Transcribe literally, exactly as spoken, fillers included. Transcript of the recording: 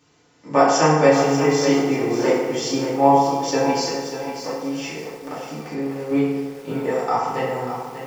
but some passengers said they would like to see more services, particularly in the afternoon.